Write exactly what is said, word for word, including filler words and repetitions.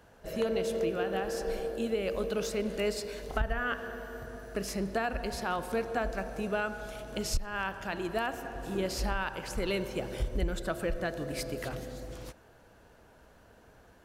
privadas y de otros entes para presentar esa oferta atractiva, esa calidad y esa excelencia de nuestra oferta turística.